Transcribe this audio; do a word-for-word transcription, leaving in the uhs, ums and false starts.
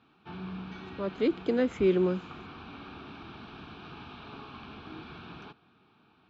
смотреть кинофильмы